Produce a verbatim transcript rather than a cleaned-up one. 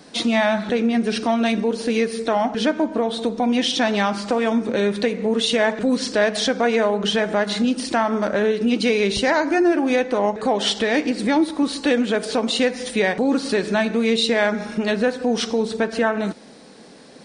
tej międzyszkolnej bursy jest to, że po prostu pomieszczenia stoją w tej bursie puste, trzeba je ogrzewać, nic tam nie dzieje się, a generuje to koszty i w związku z tym, że w sąsiedztwie bursy znajduje się zespół szkół specjalnych